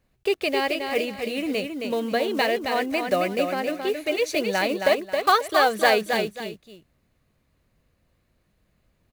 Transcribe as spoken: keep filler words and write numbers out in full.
के किनारे खड़ी भीड़ ने मुंबई मैराथन में दौड़ने वालों की फिनिशिंग लाइन तक हौसला अफजाई की।